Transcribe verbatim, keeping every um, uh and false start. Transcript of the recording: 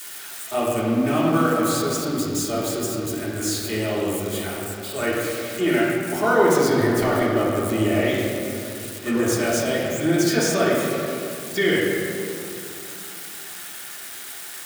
of the number of systems and subsystems and the scale of the challenge. Like, you know, Horowitz is in here talking about the V A in this essay, and it's just like, dude,